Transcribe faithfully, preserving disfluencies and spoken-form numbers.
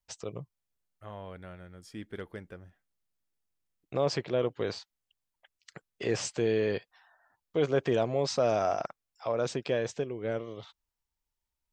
Esto, ¿no? Oh, no, no, no, sí, pero cuéntame. No, sí, claro, pues, este, pues le tiramos a, ahora sí que a este lugar